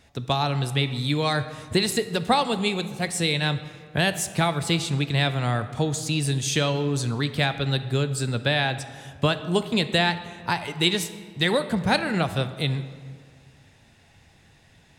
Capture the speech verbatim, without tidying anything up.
the bottom as maybe you are. They just the problem with me with the Texas A and M, and that's a conversation we can have in our postseason shows and recapping the goods and the bads. But looking at that, I, they just they weren't competitive enough in